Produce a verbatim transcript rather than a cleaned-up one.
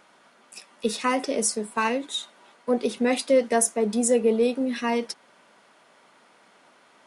Ich halte es für falsch, und ich möchte das bei dieser Gelegenheit